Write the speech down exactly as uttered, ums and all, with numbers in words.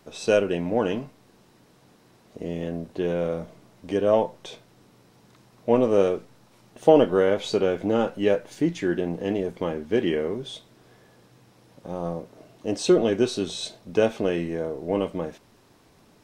a Saturday morning and uh, get out one of the phonographs that I've not yet featured in any of my videos. Uh, and certainly this is definitely uh, one of my